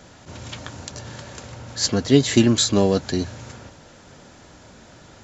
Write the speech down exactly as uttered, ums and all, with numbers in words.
смотреть фильм снова ты